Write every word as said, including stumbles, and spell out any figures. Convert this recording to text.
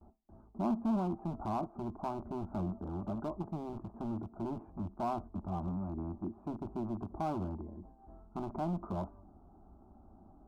Michael Waits and parts for the Pie-Team Fate build, I got looking into some of the police and fire department radios that superseded the Pi radios, and I came across